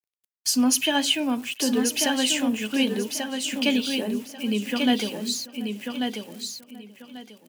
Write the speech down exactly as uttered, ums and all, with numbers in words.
Son inspiration vint plutôt de l'observation du ruedo, du calicchio et des burladeros.